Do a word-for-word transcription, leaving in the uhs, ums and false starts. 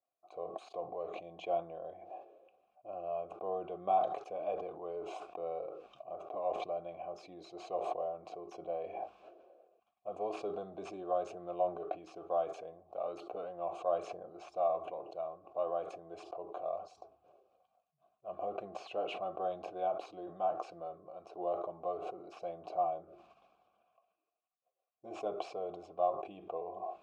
So it stopped working in January. And I borrowed a Mac to edit with, but I've put off learning how to use the software until today. I've also been busy writing the longer piece of writing that I was putting off writing at the start of lockdown by writing this podcast. I'm hoping to stretch my brain to the absolute maximum and to work on both at the same time. This episode is about people.